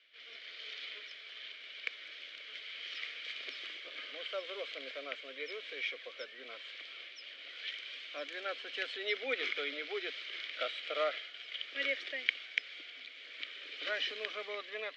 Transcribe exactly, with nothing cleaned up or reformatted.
Ну, со взрослыми-то нас наберется еще пока двенадцать. А двенадцать, если не будет, то и не будет костра. Олег, встань. Раньше нужно было двенадцать.